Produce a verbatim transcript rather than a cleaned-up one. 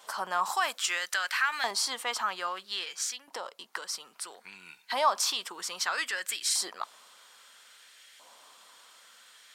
可能会觉得他们是非常有野心的一个星座，嗯，很有企图心。小玉觉得自己是吗？